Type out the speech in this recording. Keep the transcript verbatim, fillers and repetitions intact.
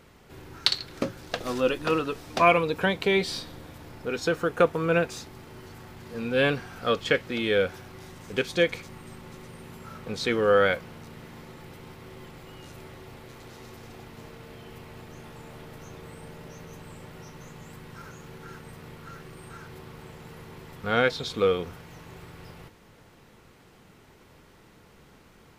I'll let it go to the bottom of the crankcase, let it sit for a couple minutes, and then I'll check the, uh, the dipstick and see where we're at. Nice and slow.